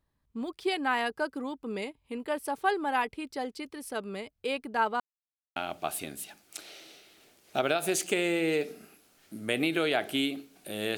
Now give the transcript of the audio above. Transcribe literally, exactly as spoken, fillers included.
मुख्य नायकक रूपमे हिनकर सफल मराठी चलचित्रसभमे एक दावा Paciencia. La verdad es que venir hoy aquí